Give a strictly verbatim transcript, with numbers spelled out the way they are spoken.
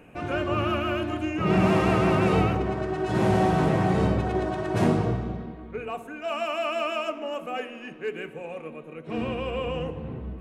La flamme envahit et dévore votre corps.